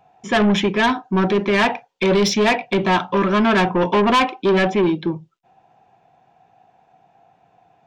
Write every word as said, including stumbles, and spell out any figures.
Eliza-musika, moteteak, eresiak eta organorako obrak idatzi ditu.